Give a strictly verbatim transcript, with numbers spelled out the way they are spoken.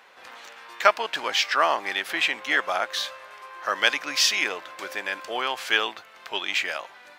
Coupled to a strong and efficient gearbox, hermetically sealed within an oil-filled pulley shell.